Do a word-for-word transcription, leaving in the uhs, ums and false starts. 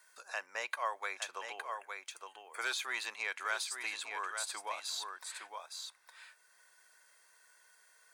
and make our way to the Lord. Our way to the Lord. For this reason he addressed these words to us.